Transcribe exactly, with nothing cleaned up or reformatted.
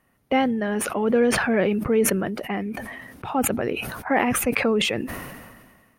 Danaus orders her imprisonment and, possibly, her execution.